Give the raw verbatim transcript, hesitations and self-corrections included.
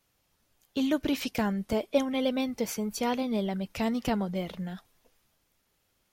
Il lubrificante è un elemento essenziale nella meccanica moderna.